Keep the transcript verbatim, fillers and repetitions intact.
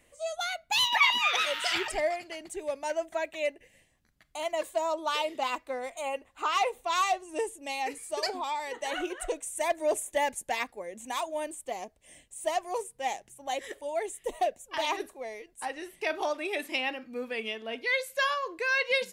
And she turned into a motherfucking N F L linebacker and high-fives this man so hard that he took several steps backwards. Not one step. Several steps. Like four steps backwards. I just, I just kept holding his hand and moving it like, you're so good. You're